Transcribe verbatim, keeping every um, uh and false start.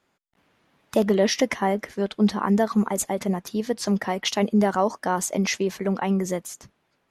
Der gelöschte Kalk wird unter anderem als Alternative zum Kalkstein in der Rauchgasentschwefelung eingesetzt.